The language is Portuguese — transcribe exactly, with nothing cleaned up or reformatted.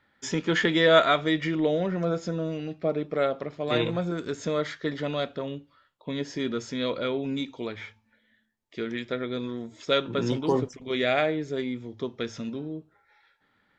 Sim, que eu cheguei a, a ver de longe, mas assim, não, não parei pra, pra falar ainda, Sim. mas assim, eu acho que ele já não é tão conhecido, assim, é, o- é o Nicolas, que hoje ele tá jogando, saiu do Paysandu, foi Nicolas. pro Goiás, aí voltou pro Paysandu,